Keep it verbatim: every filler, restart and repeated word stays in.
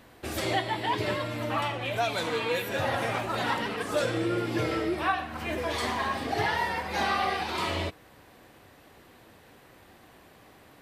That went weird, isn't it?